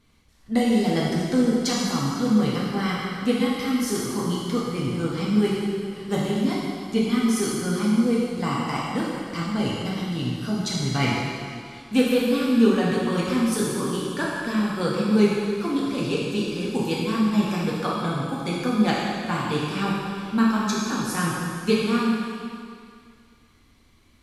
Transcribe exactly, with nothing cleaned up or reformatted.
Đây là lần thứ tư trong vòng hơn mười năm qua, Việt Nam tham dự hội nghị thượng đỉnh G hai mươi. Gần đây nhất, Việt Nam dự G hai mươi là tại Đức tháng bảy năm hai nghìn không trăm mười bảy. Việc Việt Nam nhiều lần được mời tham dự hội nghị cấp cao G hai mươi không những thể hiện vị thế của Việt Nam ngày càng được cộng đồng quốc tế công nhận và đề cao, mà còn chứng tỏ rằng Việt Nam